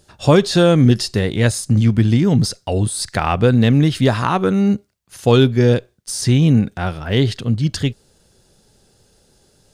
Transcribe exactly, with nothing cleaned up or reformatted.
Heute mit der ersten Jubiläumsausgabe, nämlich wir haben Folge zehn erreicht und die trägt